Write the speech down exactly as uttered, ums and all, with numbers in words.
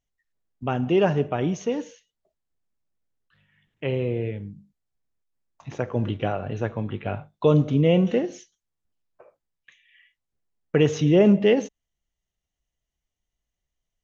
banderas de países. Eh, esa es complicada, esa es complicada. Continentes, presidentes,